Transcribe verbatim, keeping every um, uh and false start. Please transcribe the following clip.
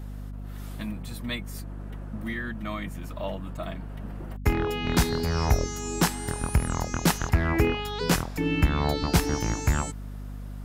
and just makes weird noises all the time.